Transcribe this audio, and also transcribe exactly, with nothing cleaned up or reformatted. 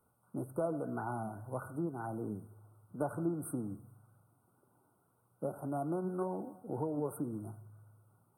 نتكلم معاه، واخدين عليه، داخلين فيه، احنا منه وهو فينا.